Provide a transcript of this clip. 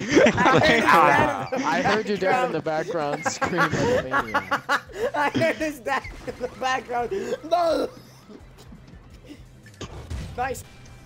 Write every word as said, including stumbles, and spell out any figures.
I, heard I heard your dad in the background scream like a maniac. I heard his dad in the background. No! Nice.